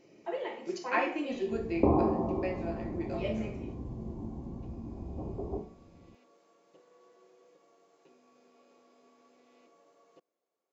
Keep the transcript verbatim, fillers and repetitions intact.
I mean, like, it's which I think is a good thing, but it depends on like with all. Yeah, exactly.